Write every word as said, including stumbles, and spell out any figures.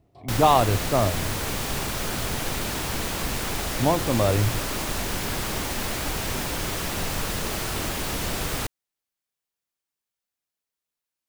God is Son. Come on, somebody.